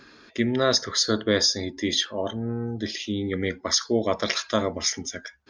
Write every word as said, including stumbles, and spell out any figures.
Гимназ төгсөөд байсан хэдий ч орон дэлхийн юмыг бас хүү гадарлахтайгаа болсон цаг.